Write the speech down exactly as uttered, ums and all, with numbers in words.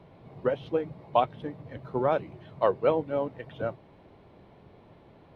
Wrestling, boxing, and karate are well-known examples.